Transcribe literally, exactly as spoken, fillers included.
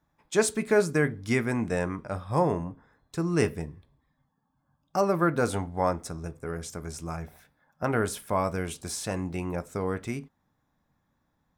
just because they're giving them a home to live in. Oliver doesn't want to live the rest of his life under his father's descending authority.